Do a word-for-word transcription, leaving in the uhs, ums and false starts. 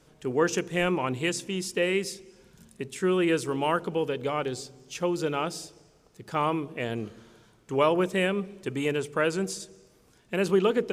to worship him on his feast days. It truly is remarkable that God has chosen us to come and dwell with him, to be in his presence. And as we look at